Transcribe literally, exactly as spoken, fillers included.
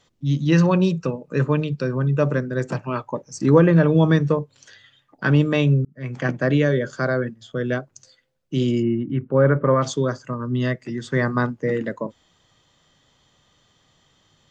Y, y es bonito, es bonito, es bonito aprender estas nuevas cosas. Igual en algún momento a mí me en- encantaría viajar a Venezuela y, y poder probar su gastronomía, que yo soy amante de la comida.